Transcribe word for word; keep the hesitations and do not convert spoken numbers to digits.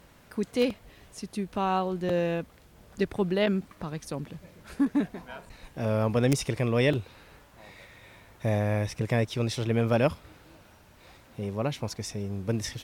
écouter si tu parles de, de problèmes, par exemple. euh, un bon ami, c'est quelqu'un de loyal. Euh, c'est quelqu'un avec qui on échange les mêmes valeurs. Et voilà, je pense que c'est une bonne description.